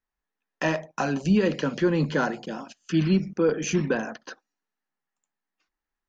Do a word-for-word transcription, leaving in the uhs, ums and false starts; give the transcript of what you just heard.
È al via il campione in carica, Philippe Gilbert.